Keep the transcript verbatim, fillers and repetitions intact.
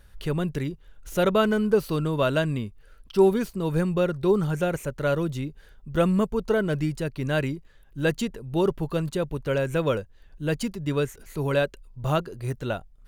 मुख्यमंत्री सर्बानंद सोनोवालांनी चोवीस नोव्हेंबर दोन हजार सतरा रोजी ब्रह्मपुत्रा नदीच्या किनारी लचित बोरफुकनच्या पुतळ्याजवळ 'लचित दिवस' सोहळ्यात भाग घेतला.